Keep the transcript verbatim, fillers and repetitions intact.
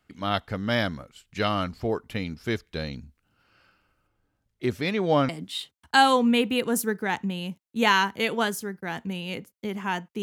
my commandments. John fourteen fifteen. If anyone... Oh, maybe it was Regret Me. Yeah, it was Regret Me. It, it had the